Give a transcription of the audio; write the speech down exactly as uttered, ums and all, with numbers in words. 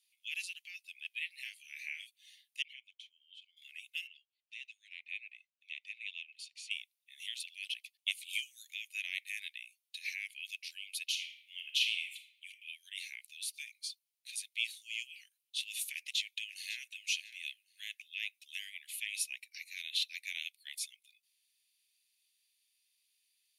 What is it about them that they didn't have what I have? They didn't have the tools or money. No, no, no. They had the right identity, and the identity allowed them to succeed. And here's the logic. If you were of that identity to have all the dreams that you want to achieve, you already have those things. Because it'd be who you are. So the fact that you don't have them should be a red light glaring in your face like, I gotta, I gotta upgrade something.